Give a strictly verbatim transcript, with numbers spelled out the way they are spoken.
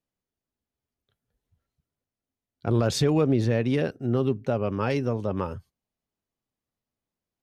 En la seua misèria no dubtava mai del demà.